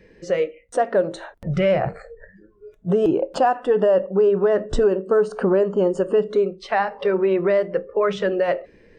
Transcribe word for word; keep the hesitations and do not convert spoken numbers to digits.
It's a second death. The chapter that we went to in First Corinthians, the fifteenth chapter, we read the portion that